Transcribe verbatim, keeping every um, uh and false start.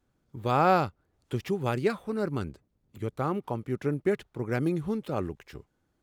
واہ! تُہۍ چھِو واریاہ ہۄنرمند یوٚتام کمپیوٹرن پیٹھ پروگرامنگ ہُند تعلق چُھ ۔